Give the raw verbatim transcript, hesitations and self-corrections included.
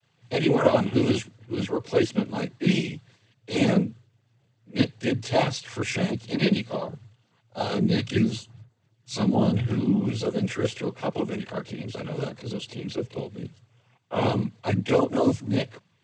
anyone on whose, whose replacement might be. And Nick did test for Shank in IndyCar. Uh, Nick is someone who is of interest to a couple of IndyCar teams. I know that because those teams have told me. Um, I don't know if Nick